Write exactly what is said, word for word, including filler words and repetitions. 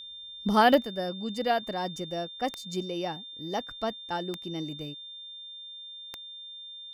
ಭಾರತದ ಗುಜರಾತ್ ರಾಜ್ಯದ ಕಚ್ ಜಿಲ್ಲೆಯ ಲಖ್‌ಪತ್ ತಾಲ್ಲೂಕಿನಲ್ಲಿದೆ.